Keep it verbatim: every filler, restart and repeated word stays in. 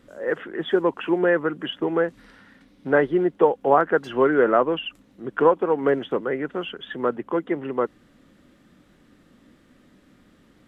αισιοδοξούμε, ευελπιστούμε να γίνει το ΟΑΚΑ της Βορείου Ελλάδος, μικρότερο μένει στο μέγεθος, σημαντικό και εμβληματικό.